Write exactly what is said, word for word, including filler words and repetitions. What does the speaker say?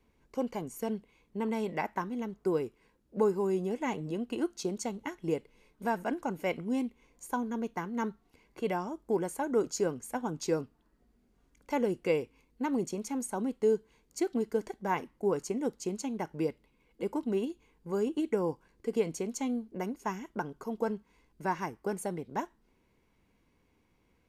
Thôn Thành Xuân năm nay đã tám mươi lăm tuổi, bồi hồi nhớ lại những ký ức chiến tranh ác liệt và vẫn còn vẹn nguyên sau năm mươi tám năm, khi đó cụ là xã đội trưởng xã Hoàng Trường. Theo lời kể, năm một nghìn chín trăm sáu mươi tư, trước nguy cơ thất bại của chiến lược chiến tranh đặc biệt, đế quốc Mỹ với ý đồ thực hiện chiến tranh đánh phá bằng không quân và hải quân ra miền Bắc,